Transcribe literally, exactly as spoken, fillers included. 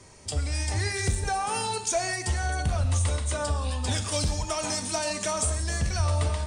Please don't take your guns to town. Little you not live like a silly clown.